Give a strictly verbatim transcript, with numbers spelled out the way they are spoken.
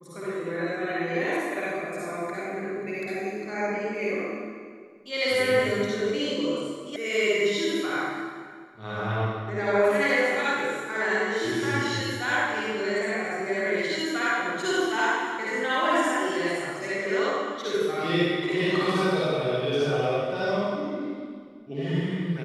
Pues cuando yo era todavía estaba casado acá en República Dominicana, dinero, y él vendía muchos bingos de, de Shoe Stock, Ajá. de la bolsa de zapatos. Ahora, de Shoe Stock, Shoe Stock, y entonces acá se llama Shoe Stock o Shoe Stock, que es una bolsa y ya está, se quedó Shoe Stock. ¿Qué, qué cosa tan maravillosa? Adoptaron un,